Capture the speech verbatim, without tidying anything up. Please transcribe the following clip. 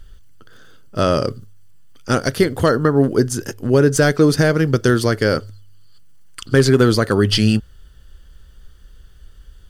Uh, I, I can't quite remember what exactly was happening, but there's like a basically there was like a regime